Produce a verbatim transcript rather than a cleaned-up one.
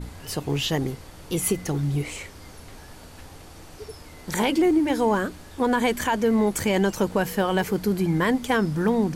ne seront jamais. Et c'est tant mieux. Règle numéro un, on arrêtera de montrer à notre coiffeur la photo d'une mannequin blonde